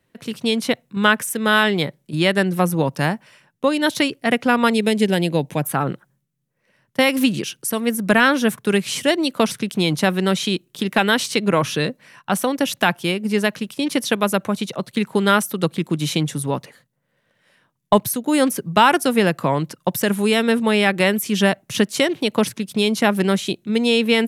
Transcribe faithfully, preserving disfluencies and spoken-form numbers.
kliknięcie maksymalnie jeden do dwóch złotych, bo inaczej reklama nie będzie dla niego opłacalna. Tak jak widzisz, są więc branże, w których średni koszt kliknięcia wynosi kilkanaście groszy, a są też takie, gdzie za kliknięcie trzeba zapłacić od kilkunastu do kilkudziesięciu złotych. Obsługując bardzo wiele kont, obserwujemy w mojej agencji, że przeciętnie koszt kliknięcia wynosi mniej więcej